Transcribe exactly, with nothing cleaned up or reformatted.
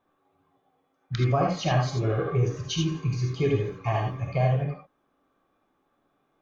The Vice-Chancellor is the chief executive and academic